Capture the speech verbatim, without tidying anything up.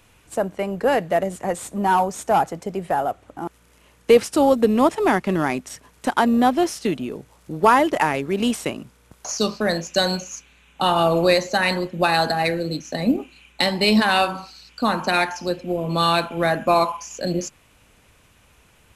something good that has, has now started to develop. Uh, They've sold the North American rights to another studio, Wild Eye Releasing. So for instance, uh, we're signed with Wild Eye Releasing, and they have contacts with Walmart, Redbox, and this